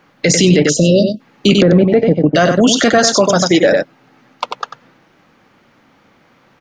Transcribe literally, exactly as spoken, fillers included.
Es indexado y permite ejecutar búsquedas con facilidad.